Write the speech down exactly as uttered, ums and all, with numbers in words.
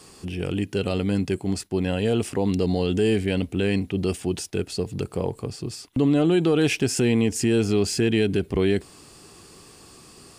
literalmente, cum spunea el, from the Moldavian plain to the footsteps of the Caucasus. Dumnealui dorește să inițieze o serie de proiecte